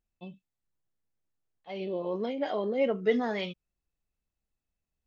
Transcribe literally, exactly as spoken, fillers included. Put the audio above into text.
ايوه والله، لا والله ربنا يعني.